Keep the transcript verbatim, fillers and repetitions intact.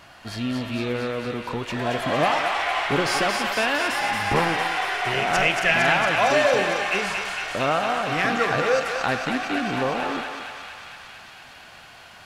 Zion Vieira, a little coach right from oh, little self-defense. Boom. Big uh, takedown. Oh, is uh, DeAndre Hood? I think he's low.